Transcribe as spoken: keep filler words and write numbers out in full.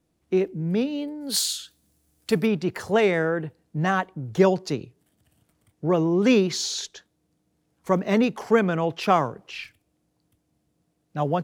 It means to be declared not guilty, released from any criminal charge. Now, once